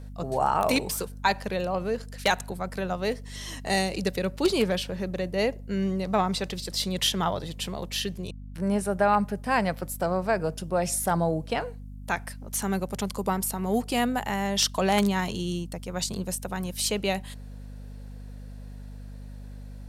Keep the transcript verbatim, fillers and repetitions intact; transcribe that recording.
od wow. tipsów akrylowych, kwiatków akrylowych e, i dopiero później weszły hybrydy. Bałam się oczywiście, to się nie trzymało, to się trzymało trzy dni. Nie zadałam pytania podstawowego, czy byłaś samoukiem? Tak, od samego początku byłam samoukiem, e, szkolenia i takie właśnie inwestowanie w siebie.